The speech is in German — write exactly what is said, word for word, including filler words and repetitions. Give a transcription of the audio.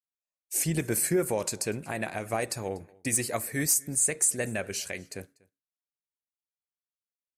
Viele befürworteten eine Erweiterung, die sich auf höchstens sechs Länder beschränkte.